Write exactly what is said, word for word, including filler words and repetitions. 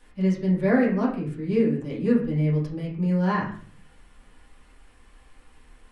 It has been very lucky for you that you have been able to make me laugh.